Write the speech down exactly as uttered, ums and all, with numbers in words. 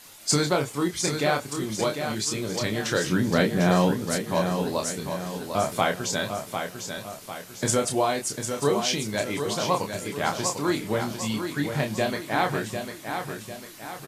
So there's about a three percent so gap between what gap you're seeing in the ten-year Treasury right now. Right now, a little less than uh, five percent. five percent. And so that's why it's approaching that eight percent level, because the gap is three. When the pre-pandemic average